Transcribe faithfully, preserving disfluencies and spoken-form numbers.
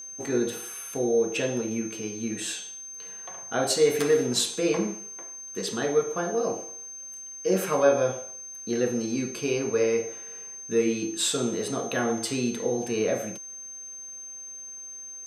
good for generally U K use. I would say if you live in Spain, this might work quite well. If, however, you live in the U K where the sun is not guaranteed all day every day,